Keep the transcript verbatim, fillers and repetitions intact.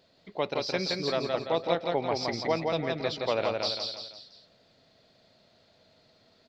quatre-cents noranta-quatre coma cinquanta metres quadrats.